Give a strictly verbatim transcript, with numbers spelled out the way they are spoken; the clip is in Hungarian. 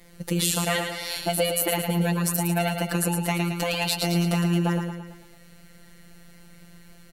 során, ezért szeretnénk megosztani veletek az interjú teljes terjedelmében.